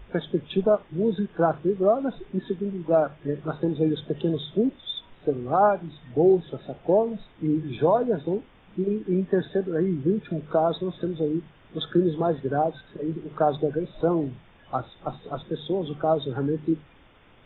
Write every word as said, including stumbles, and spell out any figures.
perspectiva uso e tráfico de drogas. Em segundo lugar, nós temos aí os pequenos furtos, celulares, bolsas, sacolas e joias, né? E em terceiro, aí, em último caso, nós temos aí os crimes mais graves, que é o caso da agressão, as, as, as pessoas, o caso realmente